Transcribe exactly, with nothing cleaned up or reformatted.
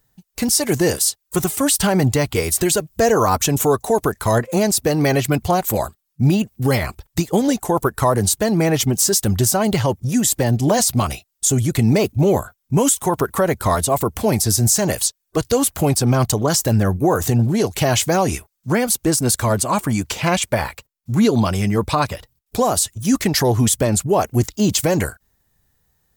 Consider this. For the first time in decades, there's a better option for a corporate card and spend management platform. Meet Ramp, the only corporate card and spend management system designed to help you spend less money so you can make more. Most corporate credit cards offer points as incentives, but those points amount to less than their worth in real cash value. Ramp's business cards offer you cash back, real money in your pocket. Plus, you control who spends what with each vendor.